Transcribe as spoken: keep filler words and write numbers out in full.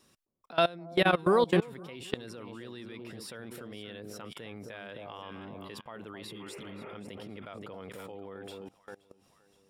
Um, yeah, rural gentrification is a really big concern for me, and it's something that um, is part of the reason I'm, I'm thinking about going forward.